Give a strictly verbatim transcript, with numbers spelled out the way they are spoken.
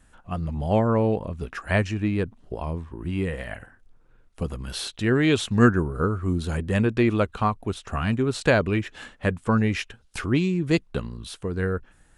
on the morrow of the tragedy at Poivrières. For the mysterious murderer, whose identity Lecoq was trying to establish, had furnished three victims for their